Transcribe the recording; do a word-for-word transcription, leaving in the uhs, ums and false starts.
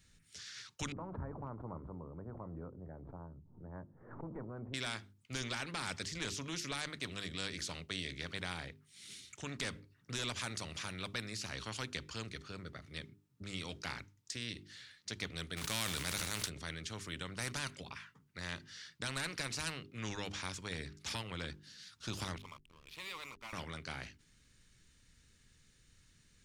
คุณต้องใช้ความสม่ำเสมอไม่ใช่ความเยอะในการสร้างนะฮะคุณเก็บเงินทีละหนึ่งล้านบาทแต่ที่เหลือสุรุ่ยสุร่ายไม่เก็บเงินอีกเลยอีกสองปีอย่างเงี้ยไม่ได้คุณเก็บเดือนละพันสองพันแล้วเป็นนิสัยค่อยๆเก็บเพิ่มเก็บเพิ่มไปแบบนี้มีโอกาสที่จะเก็บเงินเป็นก้อนหรือแม้กระทั่งถึง financial freedom ได้มากกว่านะฮะดังนั้นการสร้าง neural pathway ท่องไว้เลยคือความสม่ำเสมอเช่นเดียวกันกับการออกกำลังกาย